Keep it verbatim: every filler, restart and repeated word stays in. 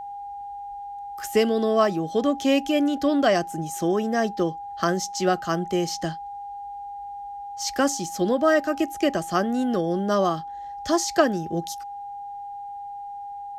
くせ者はよほど経験に富んだやつにそういないと半七は鑑定した。しかしその場へ駆けつけた三人の女は確かにおきく